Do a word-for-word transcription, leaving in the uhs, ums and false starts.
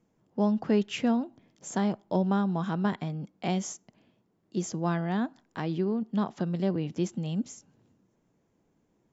Wong Kwei Cheong, Syed Omar Mohamed and S Iswaran are you not familiar with these names